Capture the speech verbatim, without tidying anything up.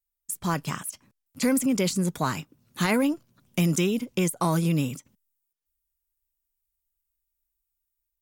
podcast. Terms and conditions apply. Hiring? Indeed is all you need.